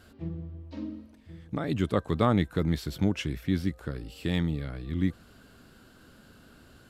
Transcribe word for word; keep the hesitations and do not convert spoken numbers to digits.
Naiđu tako dani kad mi se smuče i fizika, i hemija, i lik.